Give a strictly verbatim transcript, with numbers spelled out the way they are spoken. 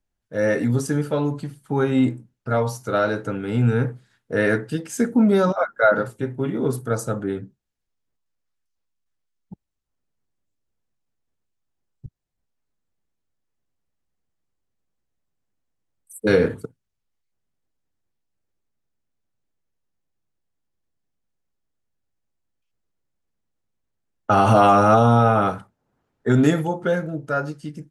É, e você me falou que foi para a Austrália também, né? É, o que que você comia lá, cara? Fiquei curioso para saber. Certo. Ah, eu nem vou perguntar de que, que